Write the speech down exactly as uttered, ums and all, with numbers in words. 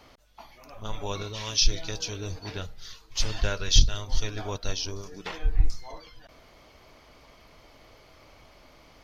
من وارد آن شرکت شده بودم چون در رشته‌ام خیلی با تجربه بودم.